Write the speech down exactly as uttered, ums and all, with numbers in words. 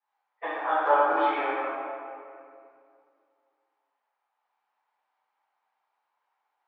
in Andalusia.